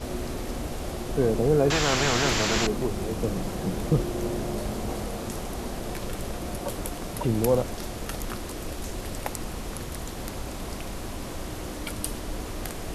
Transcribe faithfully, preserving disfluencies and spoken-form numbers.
对，等于来现在没有任何的这个过节分，挺多的。